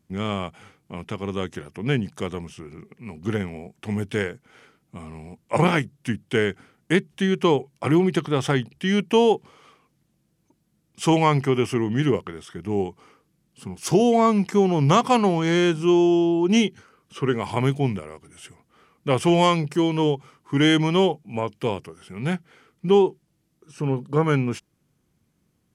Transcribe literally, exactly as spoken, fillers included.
が宝田明とねニック・アダムスのグレンを止めてあの危ないって言ってえって言うとあれを見てくださいって言うと双眼鏡でそれを見るわけですけど、その双眼鏡の中の映像にそれがはめ込んであるわけですよ。だから双眼鏡のフレームのマットアートですよねのその画面の